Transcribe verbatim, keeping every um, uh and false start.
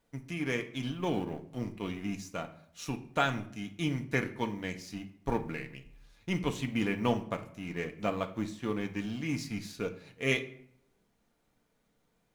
sentire il loro punto di vista su tanti interconnessi problemi. Impossibile non partire dalla questione dell'ISIS e